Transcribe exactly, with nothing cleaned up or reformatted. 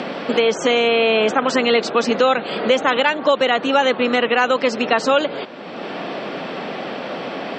De ese, estamos en el expositor de esta gran cooperativa de primer grado que es Vicasol.